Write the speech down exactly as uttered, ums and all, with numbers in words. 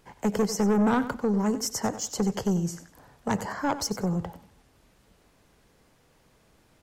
It gives a remarkable light touch to the keys, like a harpsichord.